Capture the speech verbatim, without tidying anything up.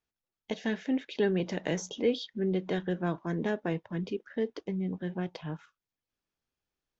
Etwa fünf Kilometer östlich mündet der River Rhondda bei Pontypridd in den River Taff.